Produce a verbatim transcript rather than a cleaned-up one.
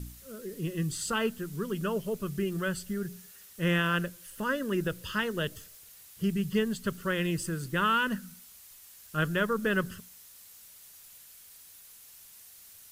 in sight, really no hope of being rescued. And finally, the pilot, he begins to pray, and he says, God, I've never been a